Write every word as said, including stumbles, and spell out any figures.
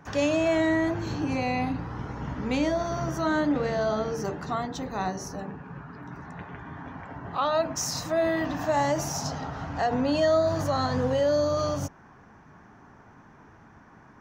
Scan here. Meals on Wheels of Contra Costa. Oxford Fest. A Meals on Wheels.